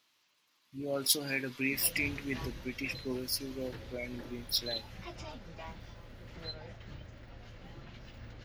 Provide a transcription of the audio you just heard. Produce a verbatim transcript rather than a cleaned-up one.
He also had a brief stint with the British progressive rock band Queensrÿche.